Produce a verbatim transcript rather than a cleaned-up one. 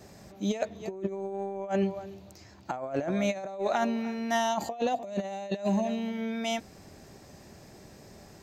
يأكلون أولم يروا أنا خلقنا لهم